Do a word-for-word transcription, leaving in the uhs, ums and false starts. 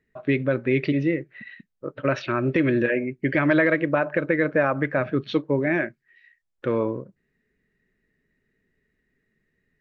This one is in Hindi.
आप भी एक बार देख लीजिए तो थोड़ा शांति मिल जाएगी, क्योंकि हमें लग रहा है कि बात करते करते आप भी काफी उत्सुक हो गए हैं। तो